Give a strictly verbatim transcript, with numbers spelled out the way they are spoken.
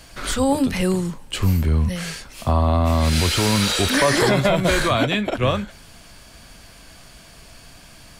좋은 배우. 좋은 배우. 네. 아, 뭐 좋은 오빠, 좋은 선배도 아닌 그런